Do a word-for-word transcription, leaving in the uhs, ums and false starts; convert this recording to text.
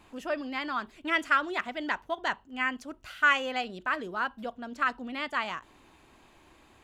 กูช่วยมึงแน่นอนงานเช้ามึงอยากให้เป็นแบบพวกแบบงานชุดไทยอะไรอย่างงี้ป่ะหรือว่ายกน้ำชากูไม่แน่ใจอ่ะ